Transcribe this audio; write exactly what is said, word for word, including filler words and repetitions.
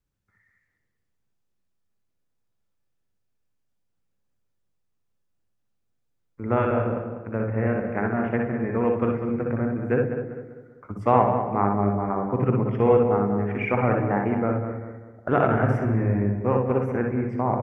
لا لا، ده بيتهيألك يعني. انا شايف ان دوري ابطال السيزون ده كمان بالذات كان صعب، مع مع, مع كتر الماتشات، مع ان مفيش راحه للعيبه. لا انا حاسس ان دوري ابطال السنه دي صعب.